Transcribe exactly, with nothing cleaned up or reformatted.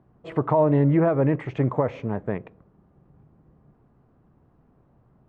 for calling in. You have an interesting question, I think.